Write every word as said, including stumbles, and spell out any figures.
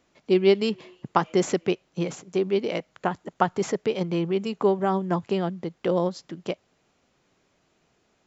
they really participate yes they really at participate and they really go round knocking on the doors to get